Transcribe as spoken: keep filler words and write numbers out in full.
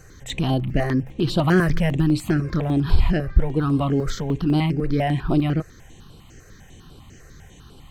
kertben, és a Várkertben is számtalan program valósult meg, ugye a nyara